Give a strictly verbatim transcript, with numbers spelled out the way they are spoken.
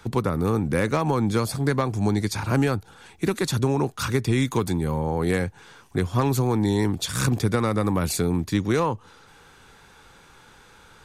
그것보다는 내가 먼저 상대방 부모님께 잘하면 이렇게 자동으로 가게 돼 있거든요. 예, 우리 황성호님 참 대단하다는 말씀 드리고요.